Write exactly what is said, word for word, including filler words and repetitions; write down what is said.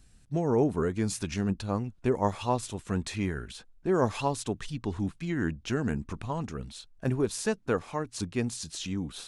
Moreover, against the German tongue, there are hostile frontiers. There are hostile people who fear German preponderance and who have set their hearts against its use.